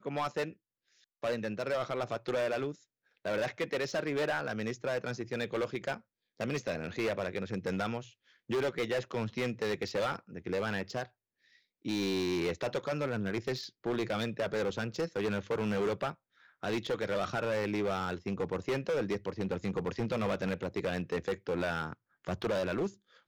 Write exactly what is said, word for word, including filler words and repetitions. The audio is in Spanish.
cómo hacen para intentar rebajar la factura de la luz. La verdad es que Teresa Rivera, la ministra de Transición Ecológica, la ministra de Energía, para que nos entendamos, yo creo que ya es consciente de que se va, de que le van a echar, y está tocando las narices públicamente a Pedro Sánchez. Hoy en el Fórum Europa ha dicho que rebajar el I V A al cinco por ciento, del diez por ciento al cinco por ciento, no va a tener prácticamente efecto en la factura de la luz,